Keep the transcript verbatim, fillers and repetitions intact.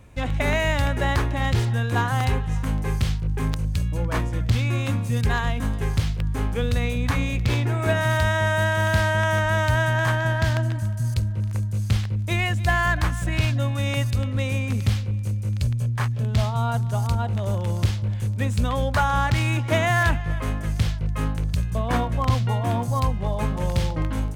Your hair that catch the light. Oh, as it did tonight, the lady in red is dancing with me. Lord God knows there's nobody here. Oh, whoa, whoa, whoa, whoa, whoa.